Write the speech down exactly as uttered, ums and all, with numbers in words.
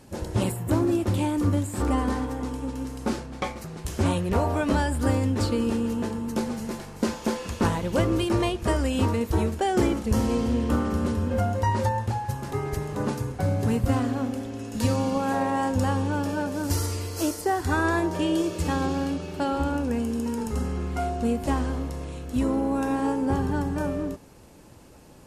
If only a canvas sky hanging over a muslin cheek, but it wouldn't be make-believe if you believed in me. Without your love, it's a honky-tonk parade. Without your